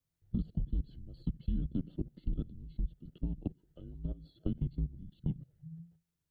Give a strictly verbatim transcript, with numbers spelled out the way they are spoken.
This ability must appear at depth or appear at the initial spectrum of ionized hydrogen molecule.